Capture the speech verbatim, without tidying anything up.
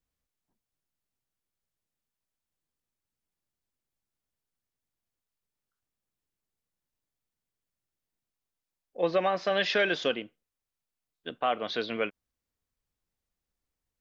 O zaman sana şöyle sorayım. Pardon, sözünü böldüm.